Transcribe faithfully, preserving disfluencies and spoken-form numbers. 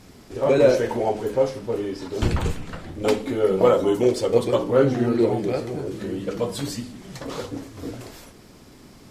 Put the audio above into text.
Quand voilà. je fais cours en prépa, je ne peux pas les laisser tomber. Donc euh, voilà, mais bon, ça pose pas de problème, je lui le rends pas, donc il n'y a pas de souci.